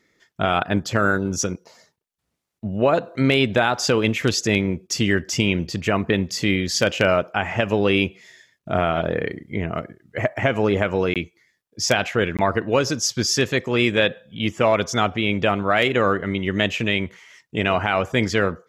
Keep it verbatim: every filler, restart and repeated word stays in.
uh, and turns. And what made that so interesting to your team to jump into such a, a heavily, uh, you know, he- heavily, heavily saturated market? Was it specifically that you thought it's not being done right? Or, I mean, you're mentioning, you know, how things are